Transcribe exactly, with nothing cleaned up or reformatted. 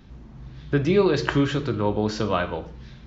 The deal is crucial to Noble's survival.